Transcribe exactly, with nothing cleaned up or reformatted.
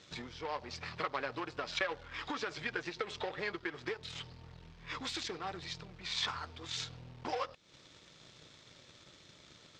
E os jovens trabalhadores da Shell, cujas vidas estão escorrendo pelos dedos. Os funcionários estão bichados, podres.